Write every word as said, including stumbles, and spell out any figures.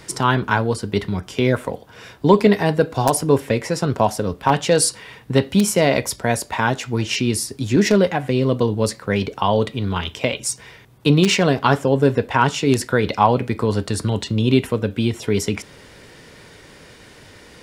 This time I was a bit more careful. Looking at the possible fixes and possible patches, the P C I Express patch, which is usually available, was grayed out in my case. Initially, I thought that the patch is grayed out because it is not needed for the B three sixty.